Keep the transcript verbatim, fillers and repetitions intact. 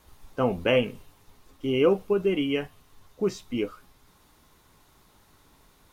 tão bem que eu poderia cuspir.